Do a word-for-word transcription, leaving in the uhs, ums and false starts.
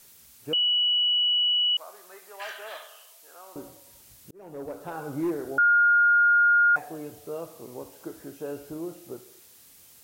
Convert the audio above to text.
Probably maybe like us, you know. We don't know what time of year it will be exactly and stuff, and what Scripture says to us, but